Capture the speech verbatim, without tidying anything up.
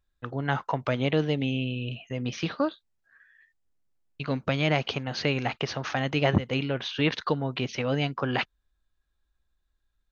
algunos compañeros de mi, de mis hijos y compañeras que no sé, las que son fanáticas de Taylor Swift como que se odian con las